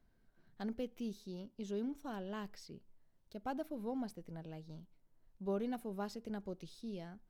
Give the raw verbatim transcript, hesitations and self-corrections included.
Αν πετύχει, η ζωή μου θα αλλάξει και πάντα φοβόμαστε την αλλαγή. Μπορεί να φοβάσαι την αποτυχία,